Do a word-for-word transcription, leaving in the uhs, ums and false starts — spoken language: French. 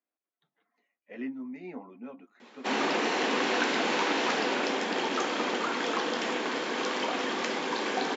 Elle est nommée en l'honneur de Christophe Colomb.